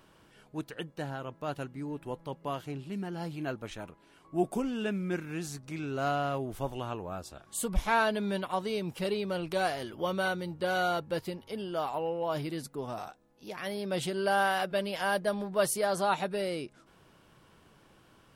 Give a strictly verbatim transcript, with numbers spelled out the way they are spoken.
وتعدها ربات البيوت والطباخين لملايين البشر، وكل من رزق الله وفضلها الواسع. سبحان من عظيم كريم القائل: وما من دابة إلا على الله رزقها. يعني مش إلا بني آدم وبس يا صاحبي.